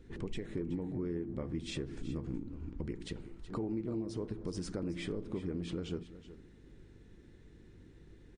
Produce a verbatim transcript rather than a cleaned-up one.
Pociechy mogły bawić się w nowym obiekcie. Około miliona złotych pozyskanych środków, ja myślę, że